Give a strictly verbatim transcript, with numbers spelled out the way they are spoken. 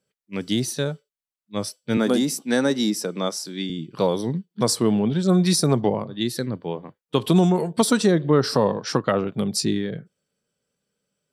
надійся, нас, не, надійся не надійся на свій розум. На свою мудрість, а надійся на Бога. Надійся на Бога. Тобто, ну, по суті, якби, що, що кажуть нам ці